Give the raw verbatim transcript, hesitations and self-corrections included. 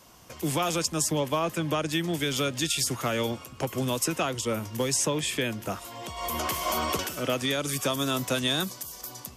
uważać na słowa, tym bardziej mówię, że dzieci słuchają po północy także, bo są święta. Radio Yard, witamy na antenie.